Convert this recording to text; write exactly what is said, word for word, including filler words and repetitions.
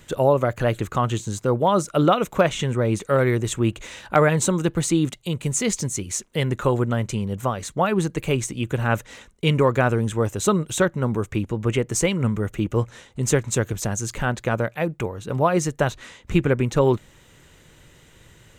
to all of our collective consciousness. There was a lot of questions raised earlier this week around some of the perceived inconsistencies in the COVID nineteen advice. Why was it the case that you could have indoor gatherings worth a certain number of people, but yet the same number of people in certain circumstances can't gather outdoors? And why is it that people are being told